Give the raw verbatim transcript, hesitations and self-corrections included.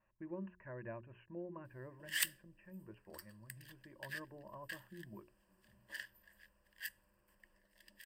We once carried out a small matter of renting some chambers for him when he was the Honourable Arthur Holmwood.